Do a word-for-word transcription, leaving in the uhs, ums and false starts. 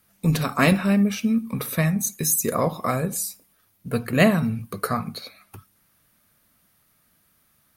Unter Einheimischen und Fans ist sie auch als „The Glen“ bekannt.